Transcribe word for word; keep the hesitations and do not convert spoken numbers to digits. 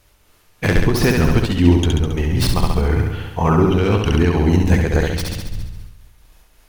Elle possède un petit yacht nommé Miss Marple en l'honneur de l'héroïne d'Agatha Christie.